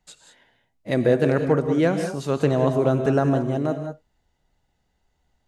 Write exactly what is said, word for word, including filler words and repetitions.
En vez de tener por días, nosotros teníamos durante la mañana